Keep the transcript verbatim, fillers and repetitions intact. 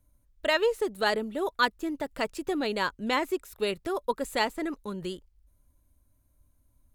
ప్రవేశ ద్వారంలో అత్యంత ఖచ్చితమైన మ్యాజిక్ స్క్వేర్తో ఒక శాసనం ఉంది.